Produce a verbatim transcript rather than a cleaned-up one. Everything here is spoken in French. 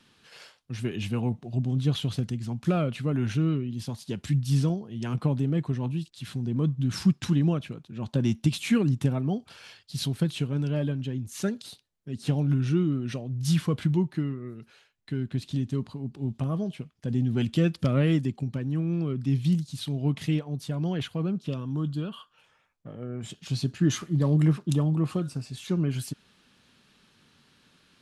Je vais, je vais re- rebondir sur cet exemple-là. Tu vois, le jeu, il est sorti il y a plus de dix ans et il y a encore des mecs aujourd'hui qui font des modes de foot tous les mois. Tu vois. Genre, tu as des textures, littéralement, qui sont faites sur Unreal Engine cinq et qui rendent le jeu genre dix fois plus beau que, que, que ce qu'il était aup- aup- auparavant. Tu as des nouvelles quêtes, pareil, des compagnons, euh, des villes qui sont recréées entièrement. Et je crois même qu'il y a un modeur. Euh, je, je sais plus, je- il est, anglo- il est anglophone, ça c'est sûr, mais je sais